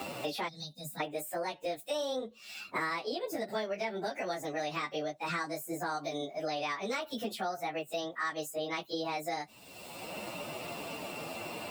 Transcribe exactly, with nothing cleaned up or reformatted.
They tried to make this like this selective thing, uh, even to the point where Devin Booker wasn't really happy with the, how this has all been laid out. And Nike controls everything, obviously. Nike has a